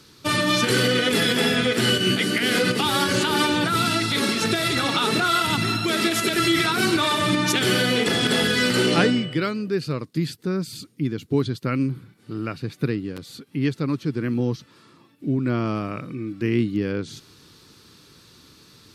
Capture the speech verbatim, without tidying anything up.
Hay grandes artistas y después están las estrellas. Y esta noche tenemos una de ellas.